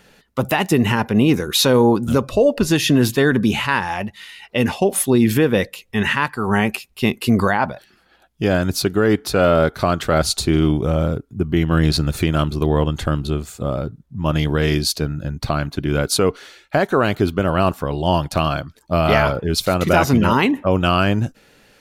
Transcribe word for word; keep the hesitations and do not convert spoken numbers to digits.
But that didn't happen either. So no. the pole position is there to be had, and hopefully Vivek and HackerRank can, can grab it. Yeah, and it's a great uh, contrast to uh, the Beameries and the Phenoms of the world in terms of uh, money raised and, and time to do that. So HackerRank has been around for a long time. Uh, yeah. It was founded back in oh nine.